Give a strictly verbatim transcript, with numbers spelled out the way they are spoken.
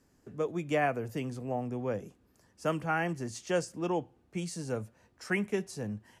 but we gather things along the way. Sometimes it's just little pieces of trinkets and,